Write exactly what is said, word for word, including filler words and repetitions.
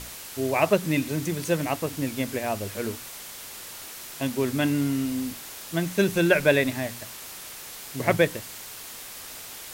وعطتني ريزنت ايفل سفن عطتني الجيم بلاي هذا الحلو، نقول من من ثلث اللعبه لنهايتها وحبيته.